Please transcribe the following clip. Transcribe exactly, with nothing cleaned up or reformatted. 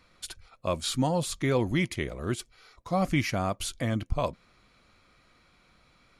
of small-scale retailers, coffee shops, and pubs.